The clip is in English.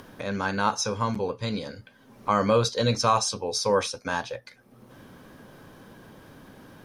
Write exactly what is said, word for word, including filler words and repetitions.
in my not-so-humble opinion, are a most inexhaustible source of magic.